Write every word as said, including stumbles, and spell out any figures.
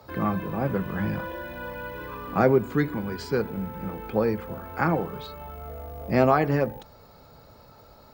God that I've ever had. I would frequently sit and, you know, play for hours, and I'd have